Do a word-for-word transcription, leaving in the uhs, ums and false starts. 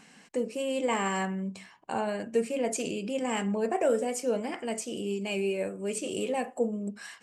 Từ khi là ờ, từ khi là chị đi làm mới bắt đầu ra trường á, là chị này với chị ấy là cùng